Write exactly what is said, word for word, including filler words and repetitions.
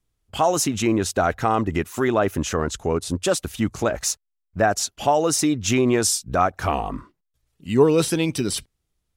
policy genius dot com to get free life insurance quotes in just a few clicks. That's policy genius dot com. You're listening to the